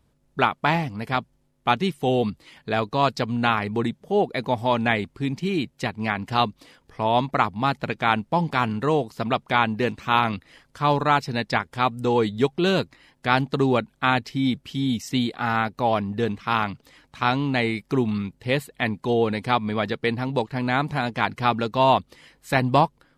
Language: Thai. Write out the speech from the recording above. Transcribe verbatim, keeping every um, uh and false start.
ปะแป้งนะครับปาร์ตี้โฟมแล้วก็จำหน่ายบริโภคแอลกอฮอล์ในพื้นที่จัดงานครับพร้อมปรับมาตรการป้องกันโรคสำหรับการเดินทางเข้าราชอาณาจักรครับโดยยกเลิกการตรวจ อาร์ ที พี ซี อาร์ ก่อนเดินทางทั้งในกลุ่ม Test and Go นะครับไม่ว่าจะเป็นทั้งบกทางน้ำทางอากาศครับแล้วก็ Sandbox